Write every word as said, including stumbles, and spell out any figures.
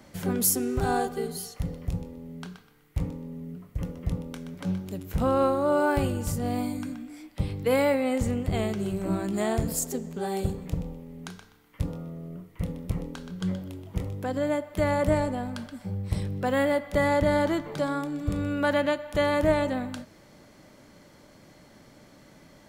from some others. The poison, there isn't anyone else to blame. Ba-da-da-da-da-dum, ba-da-da-da-da-dum, ba-da-da-da-da-dum.